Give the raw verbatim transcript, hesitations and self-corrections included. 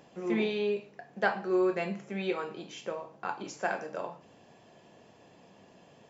three dark blue then three on each door uh each side of the door